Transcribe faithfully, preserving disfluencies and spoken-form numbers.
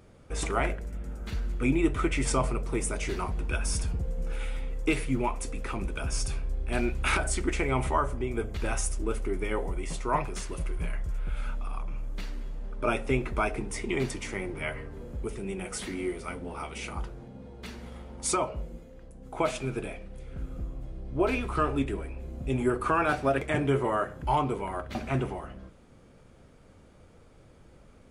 right? But you need to put yourself in a place that you're not the best if you want to become the best. And at Super Training, I'm far from being the best lifter there or the strongest lifter there. Um, but I think by continuing to train there within the next few years, I will have a shot. So, question of the day. What are you currently doing in your current athletic endeavor, endeavor, endeavor?